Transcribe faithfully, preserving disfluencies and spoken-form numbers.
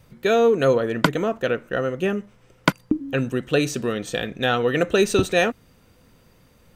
Go. No, I didn't pick him up. Gotta grab him again. And replace the brewing stand. Now, we're gonna place those down.